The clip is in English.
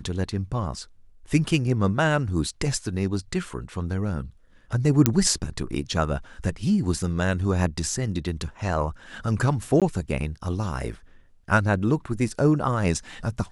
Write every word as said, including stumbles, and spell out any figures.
to let him pass, thinking him a man whose destiny was different from their own. And they would whisper to each other that he was the man who had descended into hell and come forth again alive, and had looked with his own eyes at the